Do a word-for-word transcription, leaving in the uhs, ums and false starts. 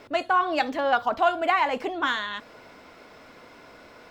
ไม่ต้องอย่างเธอขอโทษไม่ได้อะไรขึ้นมา